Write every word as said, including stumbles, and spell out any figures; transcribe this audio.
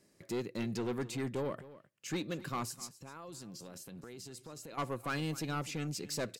and delivered to your door. Treatment costs thousands less than braces, plus they offer financing options, accept